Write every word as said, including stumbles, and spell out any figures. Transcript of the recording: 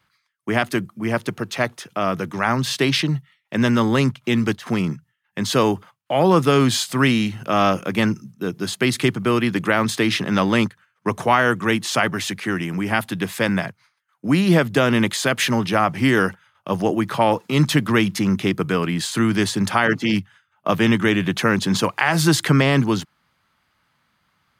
We have to we have to protect uh, the ground station and then the link in between. And so all of those three, uh, again, the, the space capability, the ground station, and the link require great cybersecurity, and we have to defend that. We have done an exceptional job here of what we call integrating capabilities through this entirety of integrated deterrence. And so as this command was